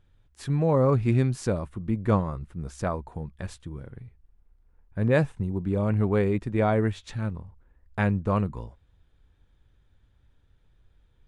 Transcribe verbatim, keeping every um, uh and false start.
Tomorrow he himself would be gone from the Salcombe estuary, and Ethne would be on her way to the Irish Channel and Donegal.